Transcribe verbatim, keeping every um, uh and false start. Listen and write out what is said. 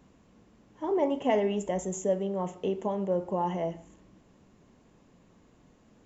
how many calories does a serving of Apom Berkuah have